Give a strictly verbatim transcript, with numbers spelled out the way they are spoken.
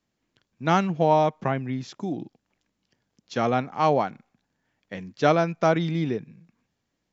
Nan Hua Primary School, Jalan Awan and Jalan Tari Lilin.